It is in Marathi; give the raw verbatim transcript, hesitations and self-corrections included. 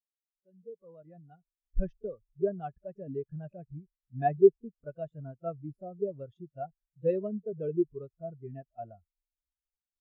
संजय पवार यांना ठष्ट या नाटकाच्या लेखनासाठी मॅजेस्टिक प्रकाशनाचा विसाव्या वर्षीचा जयवंत दळवी पुरस्कार देण्यात आला.